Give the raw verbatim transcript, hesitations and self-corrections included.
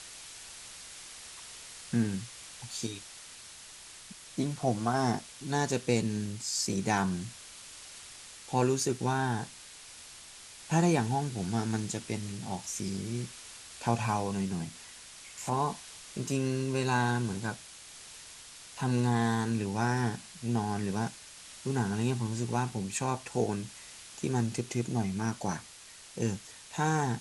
อืมโอเคจริงผมว่าน่าจะเป็นสีดำพอรู้สึกว่าถ้าได้อย่างห้องผมอะมันจะเป็นออกสีเทาๆหน่อยๆเพราะจริงๆเวลาเหมือนกับทำงานหรือว่านอนหรือว่าดูหนังอะไรเงี้ยผมรู้สึกว่าผมชอบโทนที่มันทึบๆหน่อยมากกว่าเออถ้า